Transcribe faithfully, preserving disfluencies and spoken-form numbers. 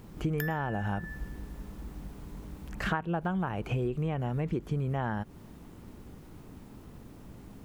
ที่นิน่าเหรอครับคัดเราตั้งหลายเทคเนี่ยนะไม่ผิดที่นิน่า